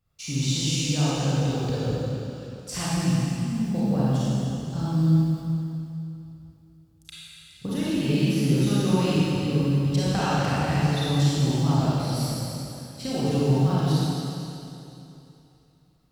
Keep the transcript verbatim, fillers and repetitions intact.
许是需要更多的参与或关注。嗯，我最近也一直有时候就会有比较大的感慨，是说其实文化到底是什么？其实我觉得文化就是